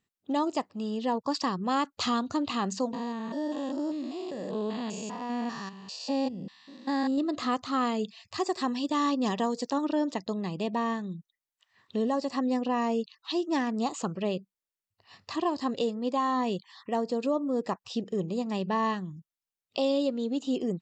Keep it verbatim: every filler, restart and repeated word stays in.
นอกจากนี้เราก็สามารถถามคำถามทรงเช่นอันนี้มันท้าทายถ้าจะทำให้ได้เนี่ยเราจะต้องเริ่มจากตรงไหนได้บ้างหรือเราจะทำอย่างไรให้งานเนี้ยสำเร็จถ้าเราทำเองไม่ได้เราจะร่วมมือกับทีมอื่นได้ยังไงบ้างเอยังมีวิธีอื่น